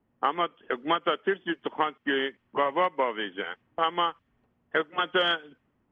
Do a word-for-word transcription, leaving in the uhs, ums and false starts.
اما حکومت ترسی تخوان که گاوا باویجه اما حکومت